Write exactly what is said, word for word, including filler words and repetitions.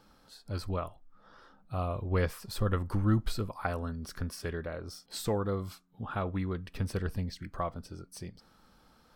as well, uh, with sort of groups of islands considered as sort of how we would consider things to be provinces, it seems.